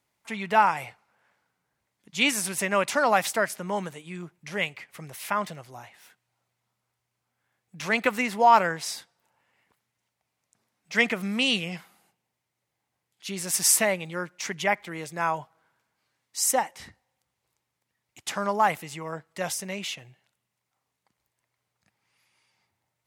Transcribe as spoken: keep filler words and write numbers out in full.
after you die. But Jesus would say, no, eternal life starts the moment that you drink from the fountain of life. Drink of these waters. Drink of me, Jesus is saying, and your trajectory is now set. Eternal life is your destination.